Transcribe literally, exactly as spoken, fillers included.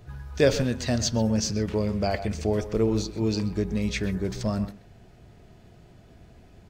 definite tense moments, and they were going back and forth, but it was it was in good nature and good fun.